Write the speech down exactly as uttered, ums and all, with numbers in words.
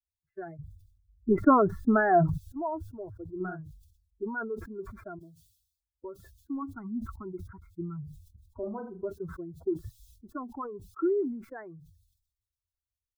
Try. The son smile, small, small for the man. The man not to notice him, but small time he can't catch the man. Come on the bottom for his coat. The son can't increase the shine.